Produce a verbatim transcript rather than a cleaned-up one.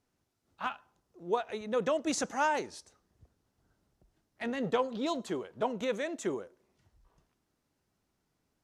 I, what, you know, don't be surprised. And then don't yield to it. Don't give in to it.